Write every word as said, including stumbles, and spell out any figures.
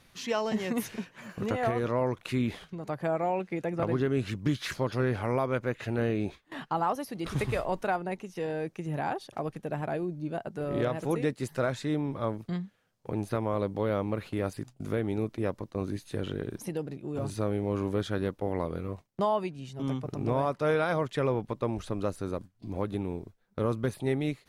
šialenec. Také rolky. No také rolky. Tak a budem ich biť po tvojej hlave peknej. A naozaj sú deti také otravné, keď, keď hráš? Alebo keď teda hrajú diva, ja herci? Furt deti straším a mm. oni sa ma ale boja mrchy asi dve minúty a potom zistia, že si dobrý ujo. Sa mi môžu vešať aj po hlave. No, no vidíš, no tak potom... Mm. No a to je najhoršie, lebo potom už som zase za hodinu rozbesnem ich